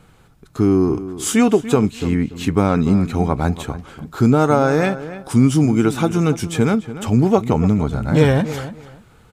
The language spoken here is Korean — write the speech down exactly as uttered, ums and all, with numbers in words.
그 수요 독점 기, 기반인 경우가 많죠. 그 나라의 군수 무기를 사주는 주체는 정부밖에 없는 거잖아요. 예.